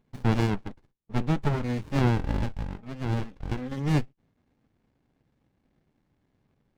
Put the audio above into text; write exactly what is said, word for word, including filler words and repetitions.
begitu review